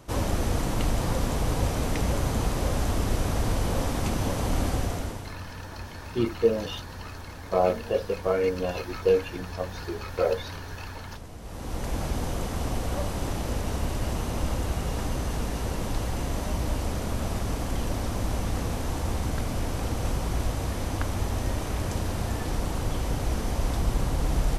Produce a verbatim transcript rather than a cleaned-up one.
He finished by testifying that redemption comes through Christ.